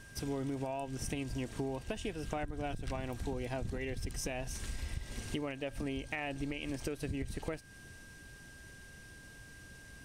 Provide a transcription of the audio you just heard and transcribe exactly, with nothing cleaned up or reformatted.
So we'll remove all of the stains in your pool, especially if it's a fiberglass or vinyl pool, you have greater success. You want to definitely add the maintenance dose of your sequester